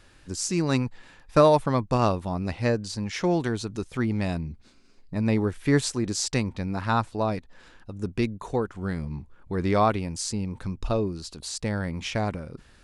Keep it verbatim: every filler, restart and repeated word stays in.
The ceiling fell from above on the heads and shoulders of the three men, and they were fiercely distinct in the half-light of the big courtroom where the audience seemed composed of staring shadows.